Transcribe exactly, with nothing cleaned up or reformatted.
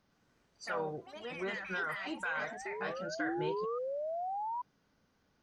So with neurofeedback, I can start making